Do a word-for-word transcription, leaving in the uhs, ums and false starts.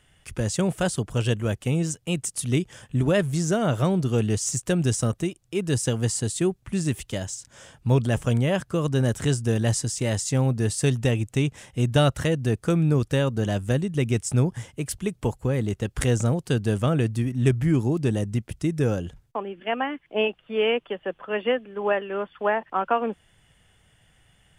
face au projet de loi quinze intitulé « Loi visant à rendre le système de santé et de services sociaux plus efficace ». Maude Lafrenière, coordonnatrice de l'Association de solidarité et d'entraide communautaire de la Vallée de la Gatineau, explique pourquoi elle était présente devant le, du- le bureau de la députée de Hull. On est vraiment inquiet que ce projet de loi-là soit encore une